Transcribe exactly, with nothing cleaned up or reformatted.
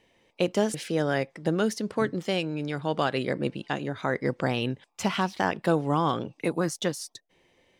It does feel like the most important thing in your whole body, or maybe uh, your heart, your brain, to have that go wrong. It was just